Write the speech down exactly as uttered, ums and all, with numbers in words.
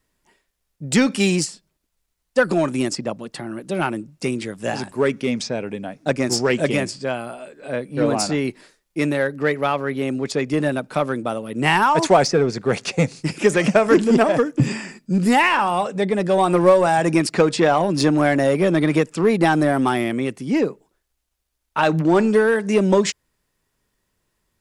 Dukies, they're going to the N C double A tournament. They're not in danger of that. It was a great game Saturday night. Against great against uh, uh, U N C in their great rivalry game, which they did end up covering, by the way. Now that's why I said it was a great game. Because they covered the yeah. number. Now they're going to go on the road against Coach L and Jim Larinaga, and they're going to get three down there in Miami at the U. I wonder the emotion.